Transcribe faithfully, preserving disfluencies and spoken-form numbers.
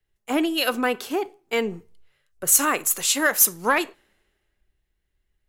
any of my kit. And besides, the sheriff's right.